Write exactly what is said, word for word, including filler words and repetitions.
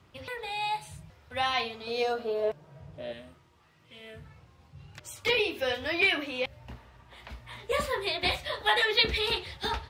You here, miss? Ryan, are you here? Uh, yeah. Stephen, are you here? Yes, I'm here, miss. My nose is pink.